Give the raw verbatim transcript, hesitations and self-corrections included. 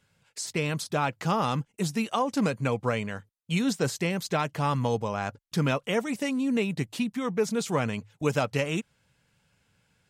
Stamps dot com is the ultimate no-brainer. Use the Stamps dot com mobile app to mail everything you need to keep your business running with up to eight